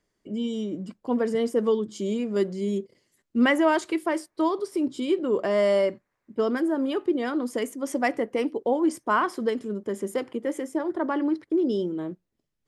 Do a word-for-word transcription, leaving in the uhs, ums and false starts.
de, de convergência evolutiva, de... mas eu acho que faz todo sentido, é, pelo menos na minha opinião, não sei se você vai ter tempo ou espaço dentro do T C C, porque T C C é um trabalho muito pequenininho, né?